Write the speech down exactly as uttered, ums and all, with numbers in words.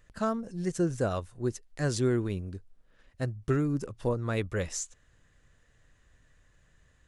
Come, little dove with azure wing, and brood upon my breast.